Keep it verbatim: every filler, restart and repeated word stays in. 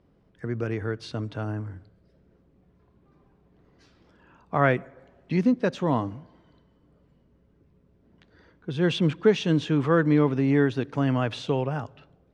Everybody hurts sometime. All right, do you think that's wrong? Because there's some Christians who've heard me over the years that claim I've sold out.